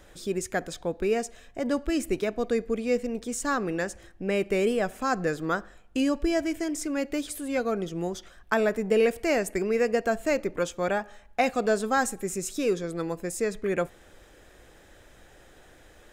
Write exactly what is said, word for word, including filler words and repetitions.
χείρις κατασκοπίας εντοπίστηκε από το Υπουργείο Εθνικής Άμυνας με εταιρεία Φάντασμα, η οποία δήθεν συμμετέχει στους διαγωνισμούς, αλλά την τελευταία στιγμή δεν καταθέτει προσφορά, έχοντας βάσει της ισχύουσας νομοθεσίας πληροφορίας